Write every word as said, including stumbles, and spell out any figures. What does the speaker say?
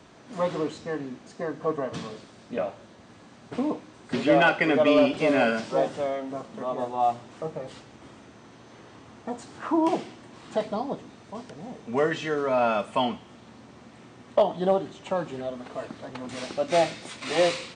regular scared scared co-driving mode. Yeah. Cool. Because you're not going to be in a right turn, blah blah blah. Okay. That's cool technology. Fucking hell. Where's your uh, phone? Oh, you know what? It's charging out of the cart. I can go get it. But then this.